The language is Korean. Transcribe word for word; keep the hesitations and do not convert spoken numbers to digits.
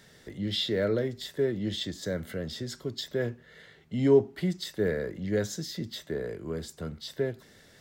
유씨엘에이 치대, 유씨 샌프란시스코 치대, 유오피 치대, 유에스씨 치대, 웨스턴 치대,